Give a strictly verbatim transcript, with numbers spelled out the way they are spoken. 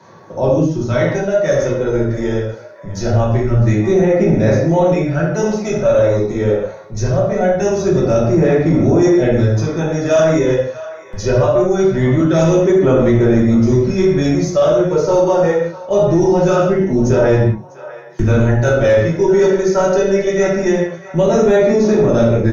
और वो सुसाइड करना कैंसिल कर देती है, जहां पे हम देखते हैं कि नेक्स्ट मॉर्निंग हंटर उसके घर आई होती है, जहां पे हंटर उसे बताती है कि वो एक एडवेंचर करने जा रही है, जहां पे वो एक रेडियो टावर पे क्लबिंग करेगी जो कि एक रेगिस्तान में बसा हुआ है और दो हज़ार फीट ऊंचा है। इधर हंटर बैकी को भी अपने साथ चलने के लिए कहती है, मगर बैकी उसे मना कर देती है।